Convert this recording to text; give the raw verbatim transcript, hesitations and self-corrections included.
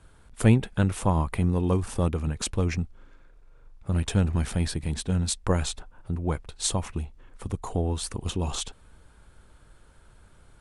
Faint and far came the low thud of an explosion. Then I turned my face against Ernest's breast and wept softly for the cause that was lost.